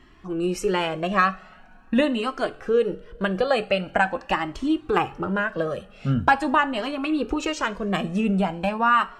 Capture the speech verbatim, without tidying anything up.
ของนิวซีแลนด์นะคะเรื่องนี้ก็เกิดขึ้นมันก็เลยเป็นปรากฏการณ์ที่แปลกมากๆเลยปัจจุบันเนี่ยก็ยังไม่มีผู้เชี่ยวชาญคนไหนยืนยันได้ว่า